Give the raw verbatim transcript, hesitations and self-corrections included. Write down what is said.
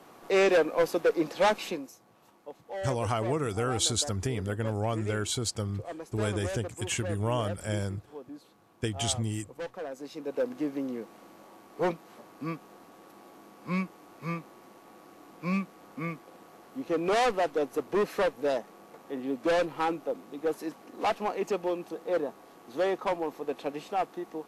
area and also the interactions of all Hell or High Water, they're a system team. They're going to run their system the way they think it should be run, and they just need vocalization that I'm giving you. Mm, mm, mm, mm, mm, mm. You can know that there's a bullfrog there, and you go and hunt them because it's a lot more eatable into the area. It's very common for the traditional people